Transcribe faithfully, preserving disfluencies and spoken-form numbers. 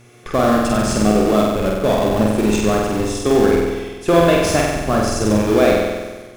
prioritise some other work that I've got. I want to finish writing this story. So I'll make sacrifices along the way.